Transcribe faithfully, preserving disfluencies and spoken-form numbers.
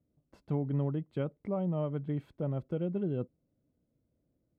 tog Nordic Jet Line över driften efter rederiet.